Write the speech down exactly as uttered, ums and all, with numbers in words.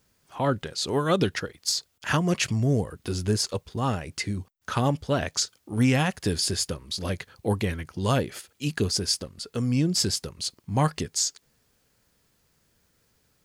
hardness, or other traits. How much more does this apply to complex reactive systems like organic life, ecosystems, immune systems, markets?